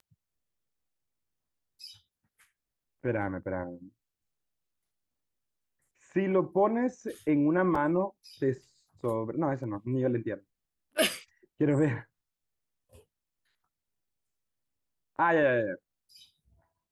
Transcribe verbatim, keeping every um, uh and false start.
Espérame, espérame. Si lo pones en una mano, te sobre... No, ese no, ni yo le entiendo. Quiero ver. Ah, ya, ya, ya.